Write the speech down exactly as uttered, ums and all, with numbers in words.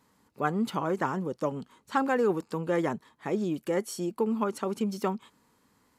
滾彩蛋活動，參加呢個活動嘅人喺二月嘅一次公開抽籤之中，